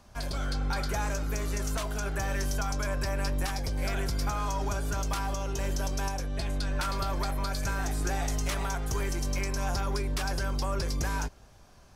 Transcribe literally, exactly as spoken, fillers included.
I got a vision so clear that it's sharper than a dagger. It is cold where survival is the matter. I'ma rough my slime slash in my Twizzies. In the hood we dodging bullets now.